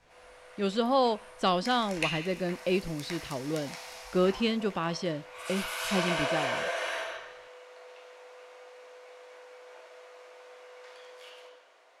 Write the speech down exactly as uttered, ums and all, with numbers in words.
有时候早上我还在跟 A 同事讨论，隔天就发现，哎，他已经不在了。